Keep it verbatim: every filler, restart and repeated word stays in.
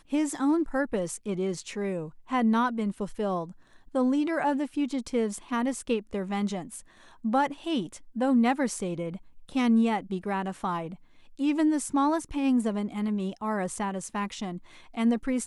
His own purpose, it is true, had not been fulfilled. The leader of the fugitives had escaped their vengeance. But hate, though never sated, can yet be gratified. Even the smallest pangs of an enemy are a satisfaction, and the priest